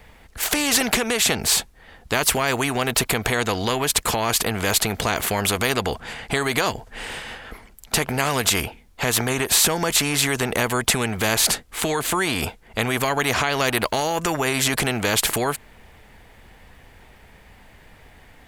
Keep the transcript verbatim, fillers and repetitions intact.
Fees and commissions. That's why we wanted to compare the lowest cost investing platforms available. Here we go. Technology has made it so much easier than ever to invest for free. And we've already highlighted all the ways you can invest for free.